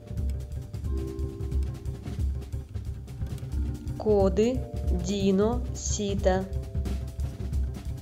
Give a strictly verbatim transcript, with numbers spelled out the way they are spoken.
коды дино сита.